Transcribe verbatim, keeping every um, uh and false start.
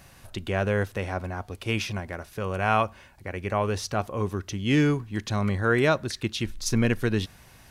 together. If they have an application, I got to fill it out. I got to get all this stuff over to you. You're telling me, hurry up, let's get you submitted for this